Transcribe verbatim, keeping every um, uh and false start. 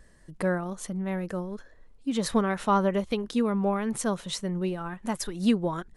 "Girl," said Marigold, "you just want our father to think you are more unselfish than we are. That's what you want.